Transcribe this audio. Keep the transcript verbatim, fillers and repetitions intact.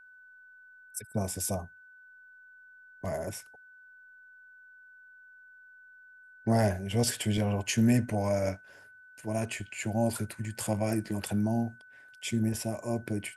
C'est ça, c'est ça. Ouais, c'est- ouais, je vois ce que tu veux dire. Genre, tu mets pour, euh, voilà, tu, tu rentres et tout du travail, de l'entraînement, tu mets ça, hop,